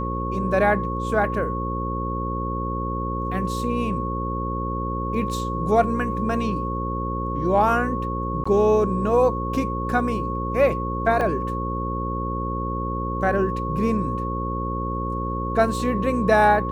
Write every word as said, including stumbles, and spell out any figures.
in the red sweater and see him. It's government money. You aren't go no kick coming. Hey, Perrault. Perrault grinned, considering that